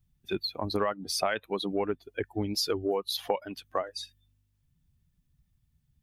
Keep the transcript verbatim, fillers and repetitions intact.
on the rugby side was awarded a Queen's Awards for Enterprise.